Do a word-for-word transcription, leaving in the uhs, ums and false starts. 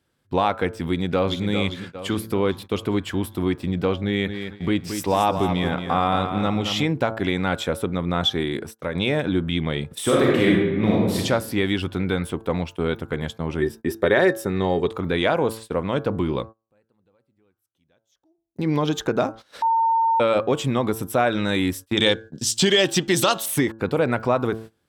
плакать, вы не должны чувствовать то, что вы чувствуете, не должны быть слабыми. А на мужчин так или иначе, особенно в нашей стране любимой, все-таки, ну, сейчас я вижу тенденцию к тому, что это, конечно, уже испаряется, но вот когда я рос, все равно это было. Немножечко, да? Очень много социальной стереотипизации, которая накладывает